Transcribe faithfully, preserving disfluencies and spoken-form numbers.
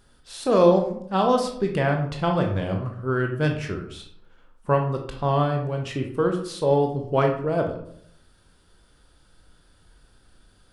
So Alice began telling them her adventures from the time when she first saw the White Rabbit.